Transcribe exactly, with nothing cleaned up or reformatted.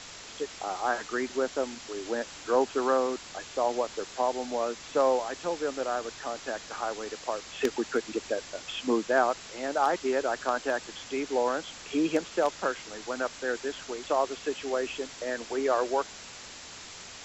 Uh, I agreed with them. We went, drove the road. I saw what their problem was. So I told them that I would contact the highway department, see if we couldn't get that uh, smoothed out. And I did. I contacted Steve Lawrence. He himself personally went up there this week, saw the situation, and we are working